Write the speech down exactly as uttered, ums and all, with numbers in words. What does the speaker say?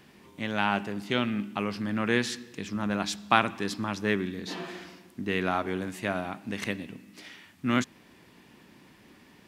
en la atención a los menores, que es una de las partes más débiles de la violencia de género. No es